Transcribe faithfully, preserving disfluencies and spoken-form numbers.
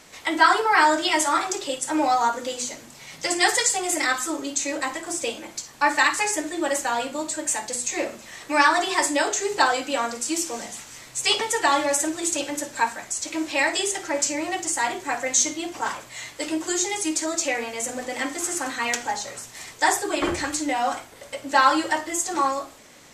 And value morality, as Aunt indicates, a moral obligation. There's no such thing as an absolutely true ethical statement. Our facts are simply what is valuable to accept as true. Morality has no truth value beyond its usefulness. Statements of value are simply statements of preference. To compare these, a criterion of decided preference should be applied. The conclusion is utilitarianism with an emphasis on higher pleasures. Thus, the way we come to know value epistemolo-